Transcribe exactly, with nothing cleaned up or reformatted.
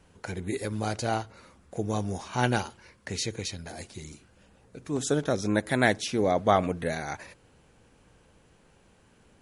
karbi 'yan mata kuma mu hana kashe-kashen da ake yi. To sanata Zunna kana cewa ba mu da